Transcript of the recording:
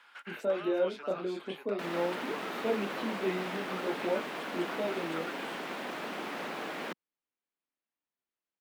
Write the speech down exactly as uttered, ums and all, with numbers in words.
Dessin idéal parlait autrefois une langue, seul est-il brisé du roi, le corps de